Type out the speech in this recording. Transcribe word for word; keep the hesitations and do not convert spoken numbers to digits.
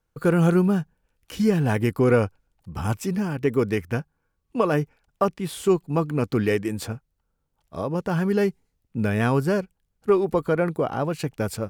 उपकरणहरूमा खिया लागेको र भाँचिन आँटेको देख्दा मलाई अति शोकमग्न तुल्याइदिन्छ। अब त हामीलाई नयाँ औजार र उपकरणको आवश्यकता छ।